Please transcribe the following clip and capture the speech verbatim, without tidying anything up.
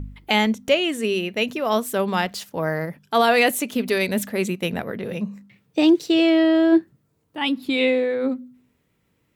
and Daisy. Thank you all so much for allowing us to keep doing this crazy thing that we're doing. Thank you. Thank you.